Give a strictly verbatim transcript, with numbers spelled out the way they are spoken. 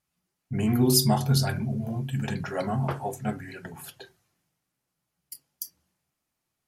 Mingus machte seinem Unmut über den Drummer auf offener Bühne Luft.